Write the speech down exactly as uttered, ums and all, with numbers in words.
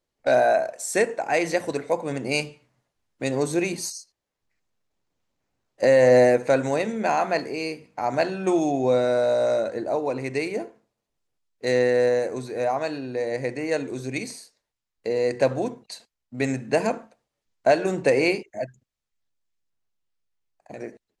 فست عايز ياخد الحكم من ايه؟ من اوزوريس. آه فالمهم عمل ايه؟ عمل له آه الاول هديه. آه أوز- آه، عمل هديه لاوزوريس، آه تابوت من الذهب. قال له انت ايه هت-